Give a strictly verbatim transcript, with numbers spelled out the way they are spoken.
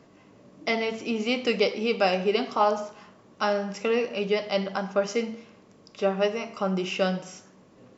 and it's easy to get hit by hidden costs unscheduled agent and unforeseen geographic conditions